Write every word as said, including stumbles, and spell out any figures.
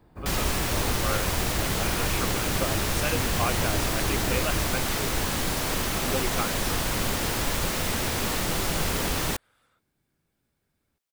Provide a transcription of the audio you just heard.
Said in the podcast, I think they left mentioned many times.